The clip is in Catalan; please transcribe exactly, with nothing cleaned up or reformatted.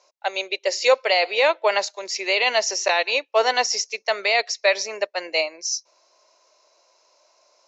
Amb invitació prèvia, quan es considere necessari, poden assistir també experts independents.